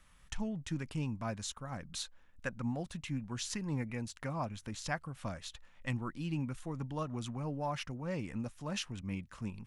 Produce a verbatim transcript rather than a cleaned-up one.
told to the king by the scribes that the multitude were sinning against God as they sacrificed, and were eating before the blood was well washed away and the flesh was made clean.